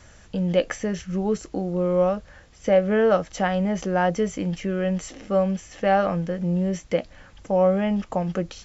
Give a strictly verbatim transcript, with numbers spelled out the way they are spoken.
indexes rose overall several of China's largest insurance firms fell on the news that foreign competitors